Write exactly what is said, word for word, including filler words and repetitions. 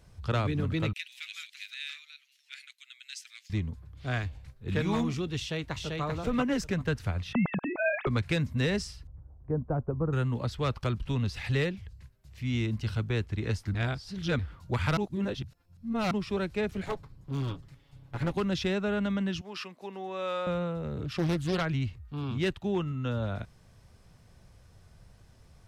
قراب بينه وبينك كانوا في كذا، احنا كنا من الناس اللي رافضينه. اه كان موجود الشيء تحت الطاولة، فما ناس كانت تدفع الشيء، فما كانت ناس كانت تعتبر انه اصوات قلب تونس حلال في انتخابات رئاسة المجلس الجمع وحرام ينجم ما شركاء في الحكم. مم. احنا قلنا شيء هذا انا ما نجموش نكونوا شهود زور عليه. مم. يا تكون